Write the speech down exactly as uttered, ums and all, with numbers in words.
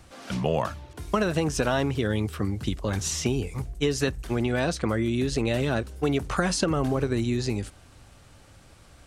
and more. One of the things that I'm hearing from people and seeing is that when you ask them, are you using A I? When you press them on what are they using it for,